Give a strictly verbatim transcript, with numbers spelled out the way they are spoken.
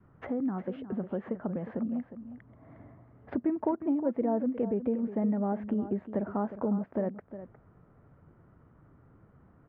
नाज़िश ज़फ़र से खबरें सुनिए। सुप्रीम कोर्ट ने वज़ीर-ए-आज़म के बेटे हुसैन नवाज की इस दरख्वास्त को मुस्तरद